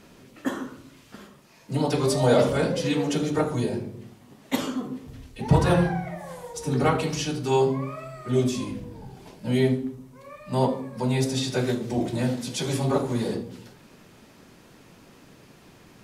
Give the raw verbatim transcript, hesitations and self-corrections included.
Nie ma tego, co ma Jahwe, czyli mu czegoś brakuje. I potem z tym brakiem przyszedł do ludzi. No i no, bo nie jesteście tak jak Bóg, nie? Czegoś wam brakuje.